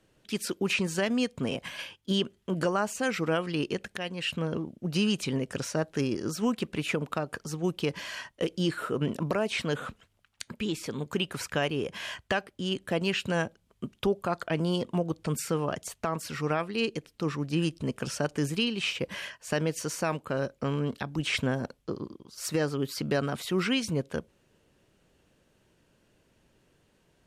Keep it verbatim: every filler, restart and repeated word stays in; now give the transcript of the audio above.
Птицы очень заметные, и голоса журавлей – это, конечно, удивительной красоты звуки, причем как звуки их брачных песен, ну, криков скорее, так и, конечно, то, как они могут танцевать. Танцы журавлей – это тоже удивительной красоты зрелище. Самец и самка обычно связывают себя на всю жизнь. Это